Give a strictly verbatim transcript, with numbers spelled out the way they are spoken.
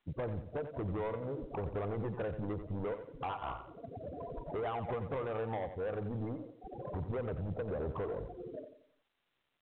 in quasi sette giorni con solamente tre file filo A A e ha un controller remoto R G B che ti permette di cambiare il colore.